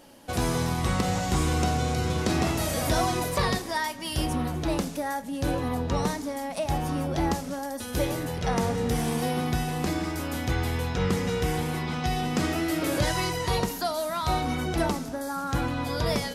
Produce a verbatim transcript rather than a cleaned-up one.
There's always times like these when I think of you, and I wonder if you ever think of me. 'Cause everything's so wrong, I don't belong.